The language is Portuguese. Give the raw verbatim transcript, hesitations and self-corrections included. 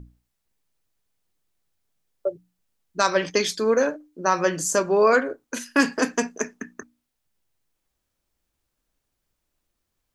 Dava-lhe textura, dava-lhe sabor.